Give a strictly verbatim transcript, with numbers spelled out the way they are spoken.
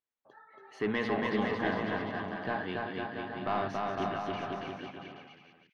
Ces maisons carrées, basses et blanches.